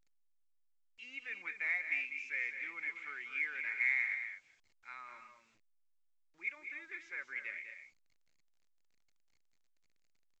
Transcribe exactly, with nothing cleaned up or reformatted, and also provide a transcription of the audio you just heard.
even with that being said, doing it for a year and a half, um, we don't do this every day.